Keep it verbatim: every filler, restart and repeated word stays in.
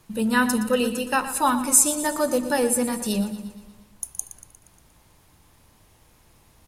Impegnato in politica, fu anche sindaco del paese natio.